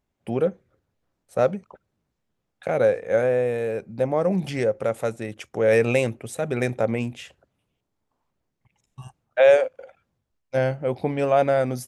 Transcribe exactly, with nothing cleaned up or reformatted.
sabe? Cara, é... demora um dia pra fazer, tipo, é lento, sabe? Lentamente. É, é, eu comi lá na, nos